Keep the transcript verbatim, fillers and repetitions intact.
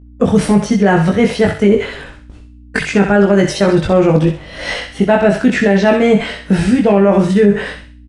ressenti de la vraie fierté que tu n'as pas le droit d'être fier de toi aujourd'hui. C'est pas parce que tu l'as jamais vu dans leurs yeux